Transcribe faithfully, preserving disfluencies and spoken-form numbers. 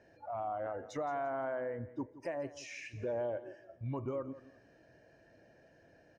uh, trying to catch the modern